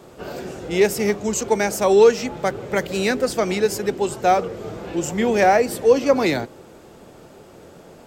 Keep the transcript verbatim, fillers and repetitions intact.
E esse recurso começa hoje, para quinhentas famílias ser depositado os mil reais, hoje e amanhã.